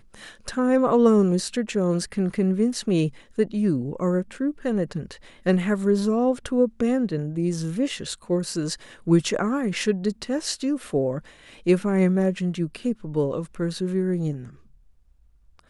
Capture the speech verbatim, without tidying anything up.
Time alone, Mister Jones, can convince me that you are a true penitent, and have resolved to abandon these vicious courses, which I should detest you for, if I imagined you capable of persevering in them.